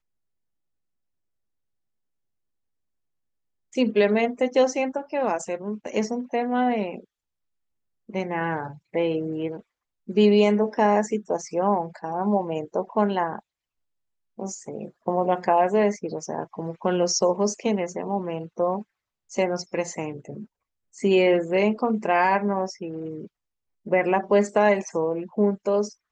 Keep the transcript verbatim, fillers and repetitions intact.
Simplemente yo siento que va a ser un, es un tema de, de nada, de ir viviendo cada situación, cada momento con la, no sé, como lo acabas de decir, o sea, como con los ojos que en ese momento se nos presenten. Si es de encontrarnos y ver la puesta del sol juntos,